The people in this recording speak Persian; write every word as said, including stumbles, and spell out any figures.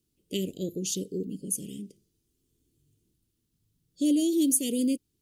در آغوش او می‌گذارند. حالا همسران